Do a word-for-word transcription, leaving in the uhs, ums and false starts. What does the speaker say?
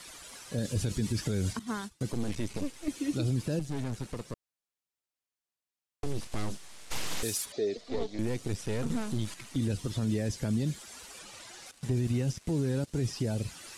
Eh, es serpiente discreta. Ajá. Me convenciste. Las amistades llegan a ser por todo. Este, te ayude a crecer y, y las personalidades cambien. Deberías poder apreciar